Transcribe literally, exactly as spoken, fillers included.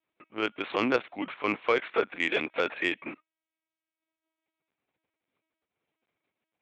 wird besonders gut von Volksvertretern vertreten.